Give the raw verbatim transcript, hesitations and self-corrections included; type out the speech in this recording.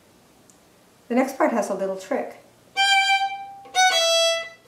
The next part has a little trick.